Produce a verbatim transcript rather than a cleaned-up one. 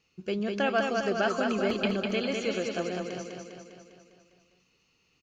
Desempeñó trabajos de bajo nivel en hoteles y restaurantes.